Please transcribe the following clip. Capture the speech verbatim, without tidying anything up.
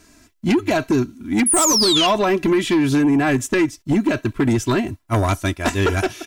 You got the, you probably, with all the land commissioners in the United States, you got the prettiest land. Oh, I think I do. I,